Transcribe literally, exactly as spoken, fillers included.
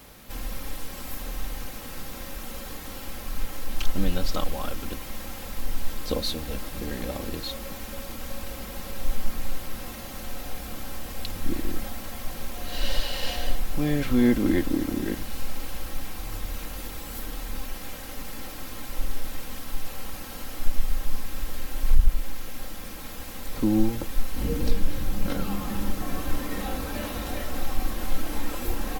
I mean, that's not why, but it, it's also like very obvious. Weird. Weird, weird, weird, weird, weird. Cool. Alright.